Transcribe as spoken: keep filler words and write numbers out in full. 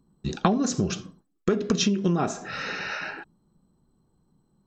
А у нас можно. По этой причине у нас